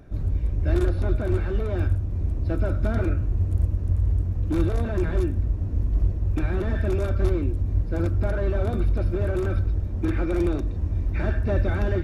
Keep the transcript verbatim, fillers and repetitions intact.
لأن السلطة المحلية ستضطر نزولا عند معاناة المواطنين، ستضطر إلى وقف تصدير النفط من حضرموت حتى تعالج